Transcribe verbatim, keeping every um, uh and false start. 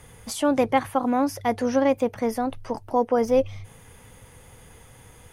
L'amélioration des performances a toujours été présente pour proposer